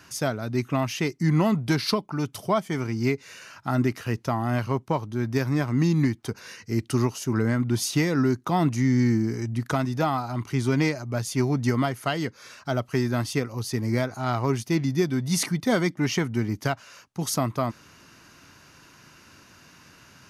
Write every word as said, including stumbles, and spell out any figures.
a déclenché une onde de choc le trois février en décrétant un report de dernière minute. Et toujours sur le même dossier, le camp du, du candidat emprisonné Bassirou Diomaye Faye à la présidentielle au Sénégal a rejeté l'idée de discuter avec le chef de l'État pour s'entendre.